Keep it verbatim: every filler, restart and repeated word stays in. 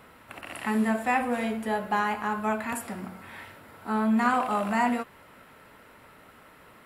and favored by our customer. Uh, now a value